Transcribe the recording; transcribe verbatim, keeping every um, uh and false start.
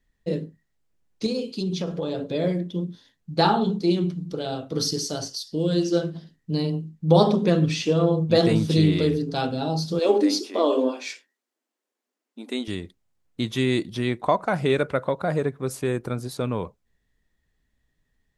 ter quem te apoia perto, dá um tempo para processar essas coisas, né? Bota o pé no chão, pé no freio para Entendi, evitar gasto. É o entendi, principal, eu acho. entendi. E de, de qual carreira para qual carreira que você transicionou?